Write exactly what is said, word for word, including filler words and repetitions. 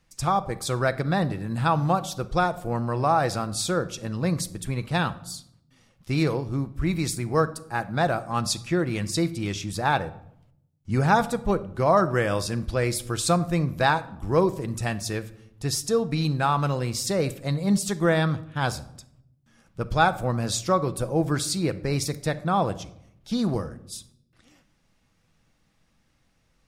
topics are recommended and how much the platform relies on search and links between accounts. Thiel, who previously worked at Meta on security and safety issues, added, "You have to put guardrails in place for something that growth intensive to still be nominally safe, and Instagram hasn't. The platform has struggled to oversee a basic technology, keywords.